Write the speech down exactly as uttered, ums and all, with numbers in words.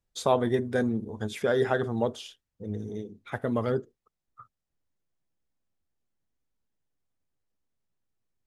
صعب جدا، وما كانش في اي حاجه في الماتش، يعني الحكم ما غلط.